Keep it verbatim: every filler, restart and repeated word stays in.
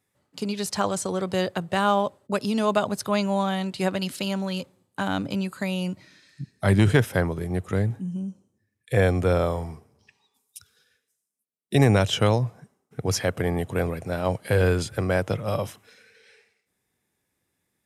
Can you just tell us a little bit about what you know about what's going on? Do you have any family um, in Ukraine? I do have family in Ukraine. Mm-hmm. And um, in a nutshell, what's happening in Ukraine right now is a matter of